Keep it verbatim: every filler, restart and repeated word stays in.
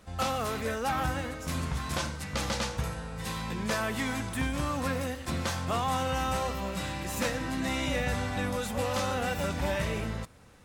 of your lives, and now you do it all over, 'cause in the end it was worth the pain.